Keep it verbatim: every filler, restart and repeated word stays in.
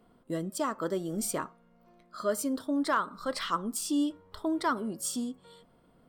元价格的影响，核心通胀和长期通胀预期